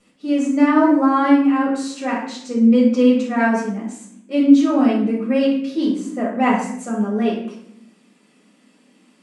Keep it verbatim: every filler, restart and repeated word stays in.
He is now lying outstretched in midday drowsiness, enjoying the great peace that rests on the lake.